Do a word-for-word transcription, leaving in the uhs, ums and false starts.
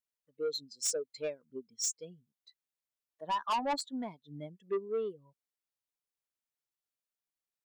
The visions are so terribly distinct that I almost imagine them to be real.